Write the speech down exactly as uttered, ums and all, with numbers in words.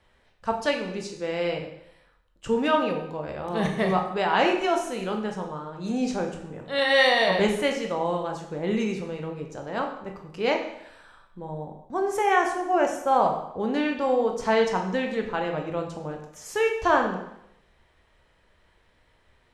갑자기 우리 집에 조명이 온 거예요. 왜 아이디어스 이런 데서 막 이니셜 조명, 네. 메시지 넣어가지고 엘이디 조명 이런 게 있잖아요. 근데 거기에 뭐 혼세야 수고했어, 오늘도 잘 잠들길 바래, 막 이런 정말 스윗한